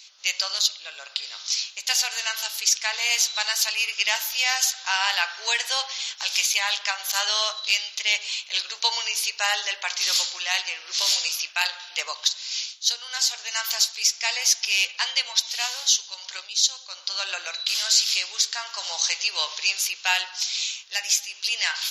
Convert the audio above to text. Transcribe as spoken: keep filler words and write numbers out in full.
de todos los lorquinos. Estas ordenanzas fiscales van a salir gracias al acuerdo al que se ha alcanzado entre el Grupo Municipal del Partido Popular y el Grupo Municipal de Vox. Son unas ordenanzas fiscales que han demostrado su compromiso con todos los lorquinos y que buscan como objetivo principal la disciplina